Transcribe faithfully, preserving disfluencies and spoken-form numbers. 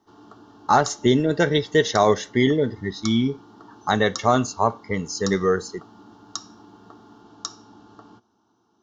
Astin unterrichtet Schauspiel und Regie an der Johns Hopkins University.